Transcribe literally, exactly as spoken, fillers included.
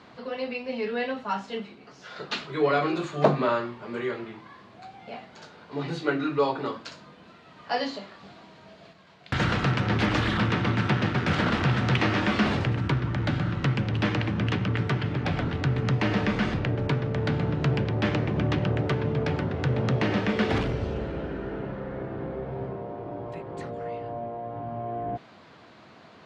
Duchovny being the heroine of Fast and Furious. Okay, what happened to the food, man? I'm very hungry. Yeah. I'm on this mental block now. I'll just check.